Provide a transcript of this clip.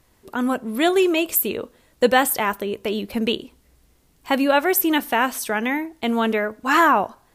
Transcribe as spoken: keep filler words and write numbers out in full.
on what really makes you the best athlete that you can be. Have you ever seen a fast runner and wonder, wow,